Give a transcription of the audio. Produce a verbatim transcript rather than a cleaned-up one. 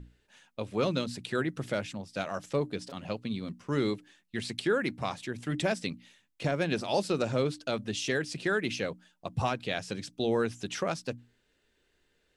of well-known security professionals that are focused on helping you improve your security posture through testing. Kevin is also the host of the Shared Security Show, a podcast that explores the trust that